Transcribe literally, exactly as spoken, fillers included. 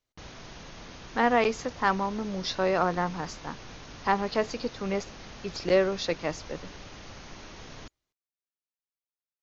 من رئیس تمام موشهای عالم هستم. تنها کسی که تونست هیتلر رو شکست بده.